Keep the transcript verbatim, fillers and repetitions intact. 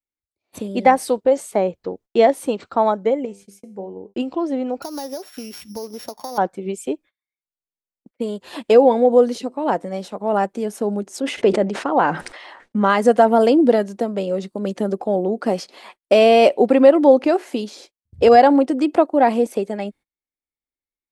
E dá Sim. super certo. E assim, fica uma delícia esse bolo. Inclusive, nunca mais eu fiz bolo de chocolate, vice. Sim, eu amo bolo de chocolate, né? Chocolate eu sou muito suspeita de falar. Mas eu tava lembrando também, hoje comentando com o Lucas, é o primeiro bolo que eu fiz. Eu era muito de procurar receita na